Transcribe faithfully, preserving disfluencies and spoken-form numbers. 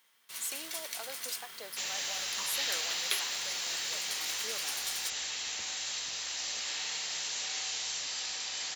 See what other perspectives you might want to consider when you're factoring in what you want to do about it.